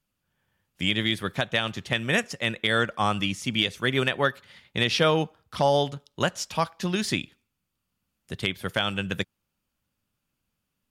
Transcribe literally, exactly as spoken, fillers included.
The interviews were cut down to ten minutes and aired on the C B S radio network in a show called Let's Talk to Lucy. The tapes were found under the